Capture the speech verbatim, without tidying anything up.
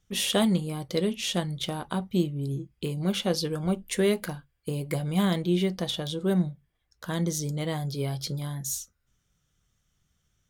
Ekishushani yateera ekishushani kya apo ibiri emwe eshazirwemu ekicweka eyegami aha ndiijo etashazirwemu kandi ziine erangi ya kinyaatsi.